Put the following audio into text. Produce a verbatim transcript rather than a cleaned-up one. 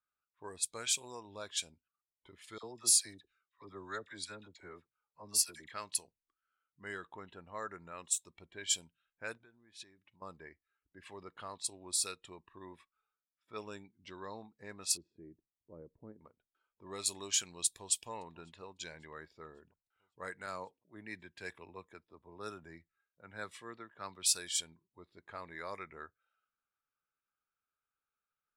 for a special election to fill the seat for the representative on the City Council. Mayor Quentin Hart announced the petition had been received Monday before the council was set to approve filling Jerome Amos's seat by appointment. The resolution was postponed until January third. Right now, we need to take a look at the validity and have further conversation with the county auditor